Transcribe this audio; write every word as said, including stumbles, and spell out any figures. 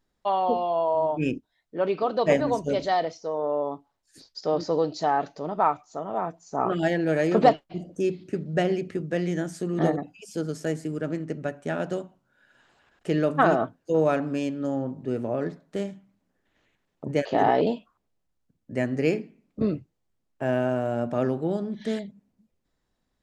Sì, lo ricordo proprio con penso. piacere sto, sto, sto concerto, una pazza, una pazza. No, e allora io Proprio, concerti più belli, più belli in assoluto che ho eh, visto sono stati sicuramente Battiato, che l'ho ah, visto almeno due volte, De ok. André, De André, Mm. eh, Paolo Conte